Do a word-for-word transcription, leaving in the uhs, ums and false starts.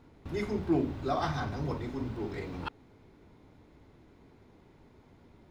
นี่คุณปลูกแล้วอาหารทั้งหมดนี่คุณปลูกเอง